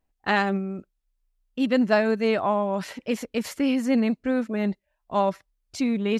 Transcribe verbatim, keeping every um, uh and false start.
um, even though there are, if, if there's an improvement of two less